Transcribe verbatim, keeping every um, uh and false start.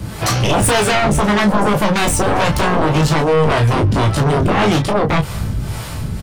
Et à seize heures, ça va vos informations locales et régionales avec Kim Legrand et Kim Legrand.